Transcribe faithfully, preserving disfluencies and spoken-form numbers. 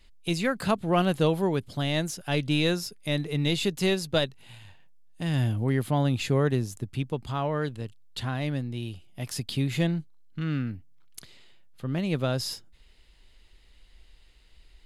Is your cup runneth over with plans, ideas, and initiatives, but uh, where you're falling short is the people power, the time, and the execution? Hmm. For many of us,